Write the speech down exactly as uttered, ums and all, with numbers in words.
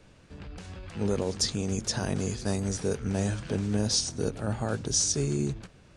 Little teeny tiny things that may have been missed that are hard to see.